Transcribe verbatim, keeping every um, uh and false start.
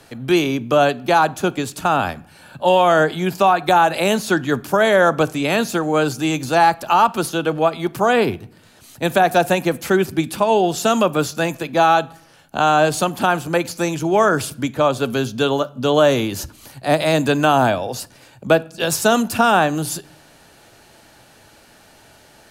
be, but God took his time. Or you thought God answered your prayer, but the answer was the exact opposite of what you prayed. In fact, I think if truth be told, some of us think that God uh, sometimes makes things worse because of his del- delays and, and denials. But uh, sometimes